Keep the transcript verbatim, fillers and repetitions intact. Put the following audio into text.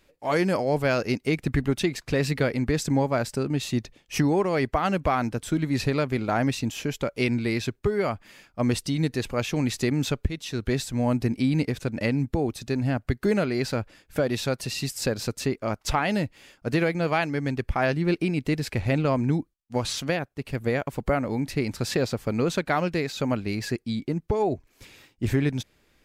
øjne overværet en ægte biblioteksklassiker. En bedstemor var afsted med sit syv-otte-årige barnebarn, der tydeligvis hellere ville lege med sin søster end læse bøger. Og med stigende desperation i stemmen, så pitchede bedstemoren den ene efter den anden bog til den her begynderlæser, før de så til sidst satte sig til at tegne. Og det er der ikke noget vejen med, men det peger alligevel ind i det, det skal handle om nu. Hvor svært det kan være at få børn og unge til at interessere sig for noget så gammeldags som at læse i en bog. Ifølge den